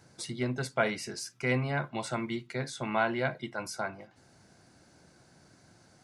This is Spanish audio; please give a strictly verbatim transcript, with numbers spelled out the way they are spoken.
Los siguientes países: Kenia, Mozambique, Somalia y Tanzania.